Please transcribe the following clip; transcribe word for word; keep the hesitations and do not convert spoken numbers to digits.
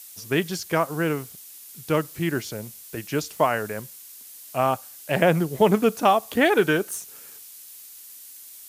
They just got rid of Doug Peterson. They just fired him. Uh, and one of the top candidates